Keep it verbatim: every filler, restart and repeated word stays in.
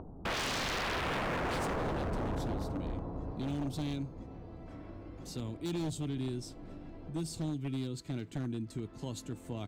That makes sense to me. You know what I'm saying? So, it is what it is. This whole video is kind of turned into a clusterfuck.